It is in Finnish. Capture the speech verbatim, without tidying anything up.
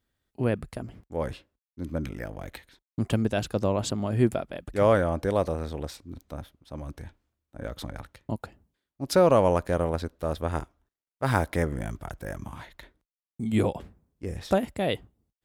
webcami. Voi. Nyt meni liian vaikeaksi. Mutta sen pitäisi katsoa olla semmoinen hyvä webcam. Joo, joo. Tilata se sulle nyt taas saman tien tämän jakson jälkeen. Okei. Okay. Mutta seuraavalla kerralla sitten taas vähän, vähän kevyempää teemaa ehkä. Joo. Yes. Tai ehkä ei.